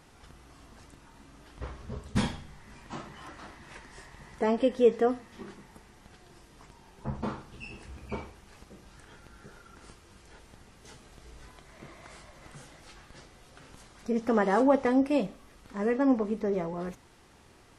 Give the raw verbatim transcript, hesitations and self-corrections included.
Tanque quieto. ¿Quieres tomar agua, Tanque? A ver, dame un poquito de agua, a ver.